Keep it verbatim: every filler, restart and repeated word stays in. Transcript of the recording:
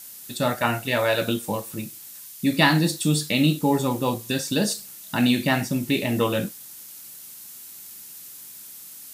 which are currently available for free. You can just choose any course out of this list and you can simply enroll in.